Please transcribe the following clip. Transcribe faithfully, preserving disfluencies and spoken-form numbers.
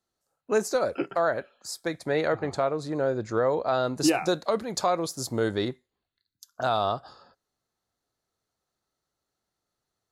Let's do it. All right. Speak to me. Opening titles. You know the drill. Um, this, yeah. The opening titles of this movie are